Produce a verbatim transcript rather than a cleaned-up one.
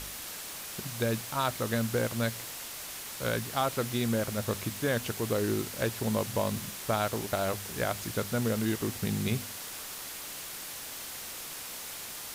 de egy átlag embernek, egy átlag gamernek, aki tényleg csak odaül egy hónapban pár órára játszik, tehát nem olyan őrült, mint mi,